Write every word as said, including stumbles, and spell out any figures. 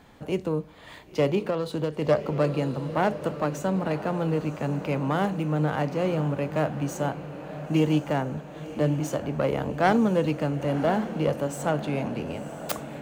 itu. Jadi kalau sudah tidak kebagian tempat, terpaksa mereka mendirikan kemah di mana aja yang mereka bisa dirikan. Dan bisa dibayangkan mendirikan tenda di atas salju yang dingin.